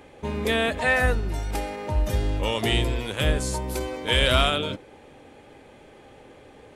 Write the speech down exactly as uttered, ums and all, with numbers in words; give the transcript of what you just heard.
en och min häst är all